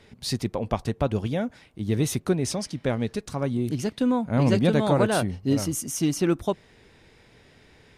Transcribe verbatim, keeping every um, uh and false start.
C'était pas, on partait pas de rien et il y avait ces connaissances qui permettaient de travailler. Exactement. Hein, exactement. On est bien d'accord voilà. là-dessus. Voilà. C'est, c'est, c'est le propre